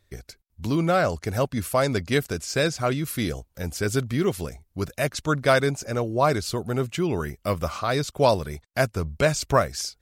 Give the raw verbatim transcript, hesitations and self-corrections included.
Blue Nile can help you find the gift that says how you feel and says it beautifully, with expert guidance and a wide assortment of jewelry of the highest quality at the best price.